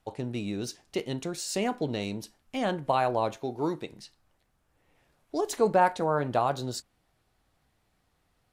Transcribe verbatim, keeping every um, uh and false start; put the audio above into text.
can be used to enter sample names and biological groupings. Let's go back to our endogenous